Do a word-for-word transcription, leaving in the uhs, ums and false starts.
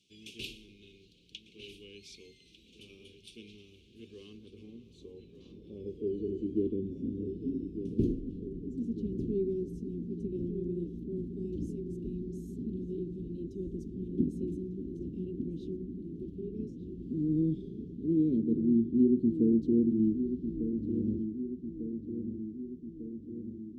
him and then play away. So uh, it's been a good run at home. So uh, hopefully we're going to be good. And, and uh, this is a chance for you guys to now put together maybe that four, five, six games, you know, that you kind of need to at this point in the season. Is that added pressure you know, good for you guys? Uh, I mean, yeah, but we we're looking forward to it. We we're looking forward to it. We we're looking forward to it.